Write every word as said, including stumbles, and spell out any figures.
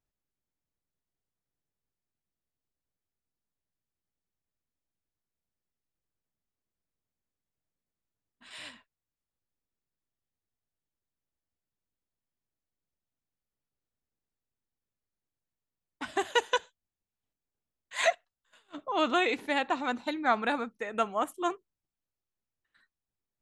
والله افيهات احمد حلمي عمرها ما بتقدم اصلا.